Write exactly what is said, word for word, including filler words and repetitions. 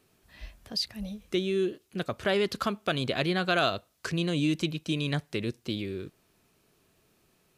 確かにっていうなんかプライベートカンパニーでありながら国のユーティリティになってるっていう